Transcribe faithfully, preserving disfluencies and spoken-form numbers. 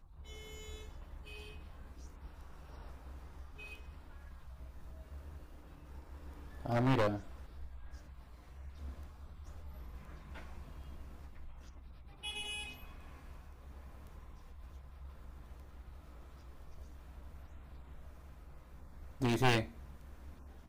Ah, mira. Dice